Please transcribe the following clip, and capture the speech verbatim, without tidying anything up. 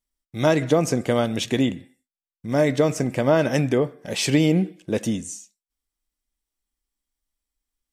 مايك جونسون كمان مش قليل، مايك جونسون كمان عنده عشرين لتيز.